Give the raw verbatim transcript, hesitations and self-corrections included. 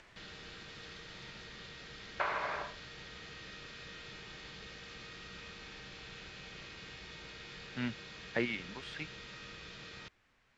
إمم. حقيقي بُصّي